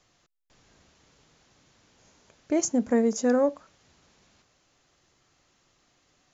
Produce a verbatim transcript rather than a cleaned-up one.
песня про ветерок